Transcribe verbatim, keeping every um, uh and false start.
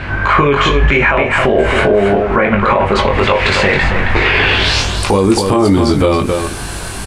could be helpful for Raymond Carver's what the Doctor said? Well, this poem is about